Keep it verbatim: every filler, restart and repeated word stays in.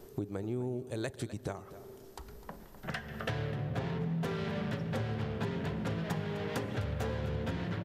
with my new electric guitar.